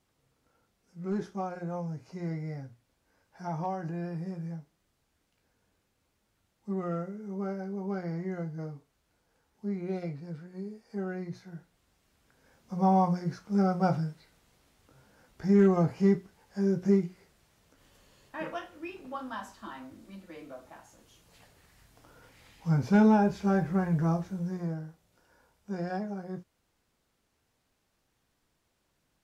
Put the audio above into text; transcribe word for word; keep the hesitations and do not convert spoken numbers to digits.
The blue spot is on the key again. How hard did it hit him? We were away, away a year ago. We eat eggs every, every Easter. My mama makes lemon muffins. Peter will keep at the peak. All right, what, read one last time. Read the rainbow passage. When sunlight strikes raindrops in the air, they act like a